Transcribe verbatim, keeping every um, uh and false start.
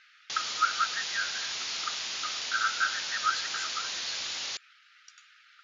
Todo el material del disco trata de temas sexuales.